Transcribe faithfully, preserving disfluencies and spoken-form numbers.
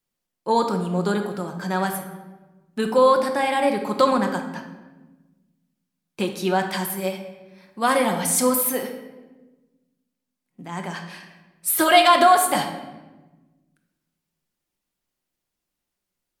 王都に戻ることは叶わず、武功を称えられることもなかった。敵は多勢、我らは少数。だが、それがどうした？